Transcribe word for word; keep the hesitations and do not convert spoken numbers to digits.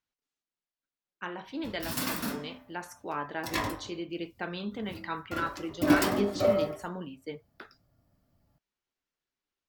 Alla fine della stagione la squadra retrocede direttamente nel campionato regionale di eccellenza molise.